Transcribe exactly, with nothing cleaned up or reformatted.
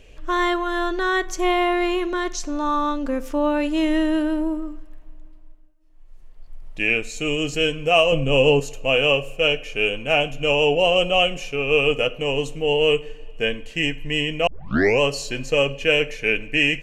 I will not tarry much longer for you. Dear Susan, thou know'st my affection, and no one, I'm sure, that knows more. Then keep me not thus in subjection, because